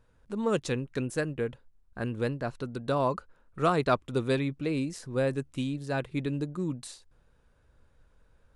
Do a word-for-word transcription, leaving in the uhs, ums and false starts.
The merchant consented, and went after the dog, right up to the very place where the thieves had hidden the goods.